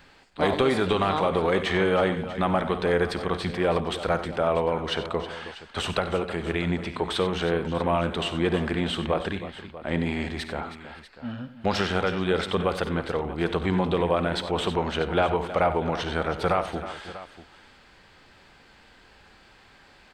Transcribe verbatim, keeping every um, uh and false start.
Aj to ide do nákladov, čiže aj na margo tej reciprocity, alebo stratitálov, alebo všetko. To sú tak veľké greeny, tí koksov, že normálne to sú jeden green, sú dva tri na iných ihriskách. Môžeš hrať úder stodvadsať metrov. Je to vymodelované spôsobom, že vľavo, vpravo môžeš hrať z rafu.